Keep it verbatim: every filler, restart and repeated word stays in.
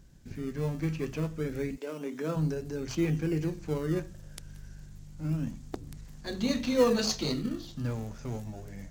If you don't get your top feet down the ground, that they'll see and fill it up for you. Aye. And do you cure the skins? No, throw them away.